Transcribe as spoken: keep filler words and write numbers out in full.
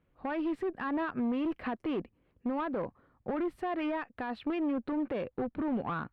ᱦᱚᱭ ᱦᱤᱸᱥᱤᱫ ᱟᱱᱟᱜ ᱢᱤᱞ ᱠᱷᱟᱹᱛᱤᱨ ᱱᱚᱣᱟ ᱫᱚ ᱳᱲᱤᱥᱥᱟ ᱨᱮᱭᱟᱜ ᱠᱟᱥᱢᱤᱨ ᱧᱩᱛᱩᱢ ᱛᱮ ᱩᱯᱨᱩᱢᱚᱜᱼᱟ ᱾